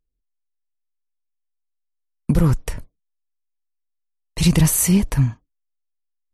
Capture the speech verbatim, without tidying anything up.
Брод. Перед рассветом